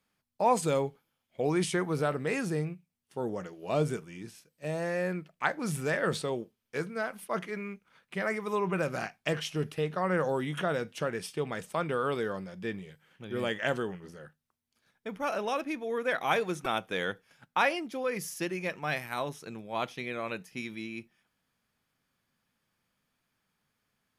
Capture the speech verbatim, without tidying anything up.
Also, holy shit, was that amazing for what it was, at least. And I was there, so isn't that fucking... Can I give a little bit of that extra take on it? Or you kind of tried to steal my thunder earlier on that, didn't you? Maybe. You're like, everyone was there. It probably, a lot of people were there. I was not there. I enjoy sitting at my house and watching it on a T V.